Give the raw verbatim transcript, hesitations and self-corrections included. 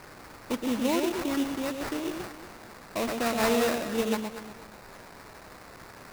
Episode vierundvierzig aus der Reihe Wir machen